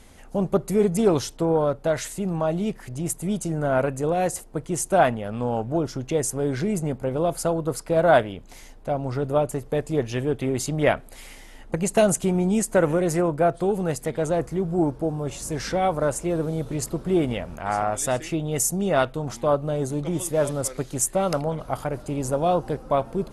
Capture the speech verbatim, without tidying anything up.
Он подтвердил, что Ташфин Малик действительно родилась в Пакистане, но большую часть своей жизни провела в Саудовской Аравии. Там уже двадцать пять лет живет ее семья. Пакистанский министр выразил готовность оказать любую помощь США в расследовании преступления. А сообщение СМИ о том, что одна из убийц связана с Пакистаном, он охарактеризовал как попытку